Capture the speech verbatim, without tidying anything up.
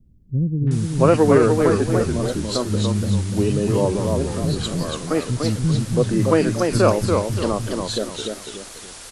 Whenever we were acquainted with something, we made all the differences from our acquaintance, but the acquaintance itself cannot be accepted.